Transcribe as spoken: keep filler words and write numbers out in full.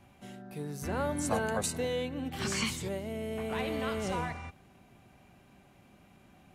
It's not personal. Okay. I am not sorry.